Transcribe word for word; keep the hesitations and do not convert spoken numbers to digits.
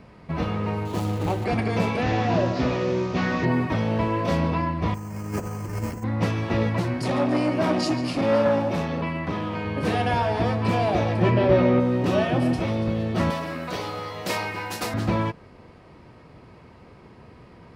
I'm gonna go to bed. Tell me that you care. Then I woke up and I left.